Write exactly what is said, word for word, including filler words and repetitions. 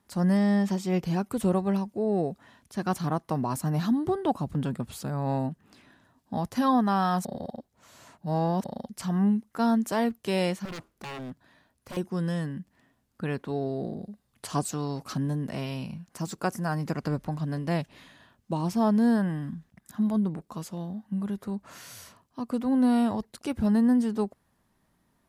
저는 사실 대학교 졸업을 하고 제가 자랐던 마산에 한 번도 가본 적이 없어요. 어, 태어나서 어, 잠깐 짧게 살았던 대구는 그래도 자주 갔는데, 자주까지는 아니더라도 몇 번 갔는데 마산은 한 번도 못 가서, 안 그래도 아, 그 동네 어떻게 변했는지도